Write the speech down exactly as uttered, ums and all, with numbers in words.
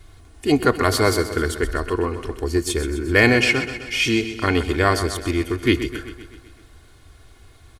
fiindcă plasează telespectatorul într-o poziție leneșă și anihilează spiritul critic.